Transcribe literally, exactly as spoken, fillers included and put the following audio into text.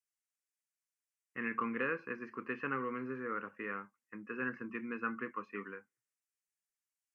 En el congrés es discuteixen arguments de geografia, entès en el sentit més ampli possible.